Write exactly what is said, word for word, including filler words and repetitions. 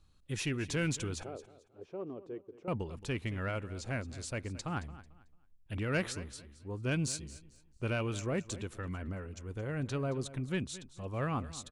If she returns to his house, I shall not take the trouble of taking her out of his hands a second time, and your Excellency will then see that I was right to defer my marriage with her until I was convinced of her honesty.